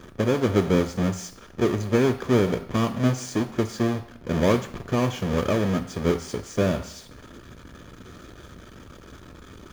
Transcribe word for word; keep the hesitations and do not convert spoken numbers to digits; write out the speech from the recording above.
Whatever her business, it was very clear that promptness, secrecy, and large precaution were elements of its success.